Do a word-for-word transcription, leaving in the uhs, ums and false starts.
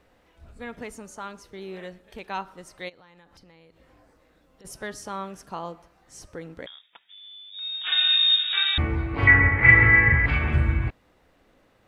We're going to play some songs for you to kick off this great lineup tonight. This first song's called Spring Break.